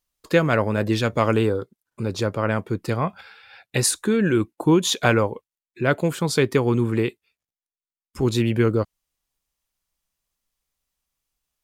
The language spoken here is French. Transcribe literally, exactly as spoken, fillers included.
terme, alors on a déjà parlé, heu, on a déjà parlé un peu de terrain. Est-ce que le coach alors la confiance a été renouvelée pour Jimmy Burger.